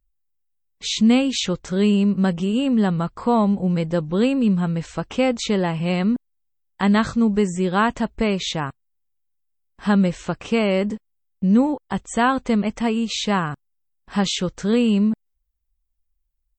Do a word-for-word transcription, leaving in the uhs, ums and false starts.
שני שוטרים מגיעים למקום ומדברים עם המפקד שלהם, אנחנו בזירת הפשע. המפקד, נו, עצרתם את האישה. השוטרים,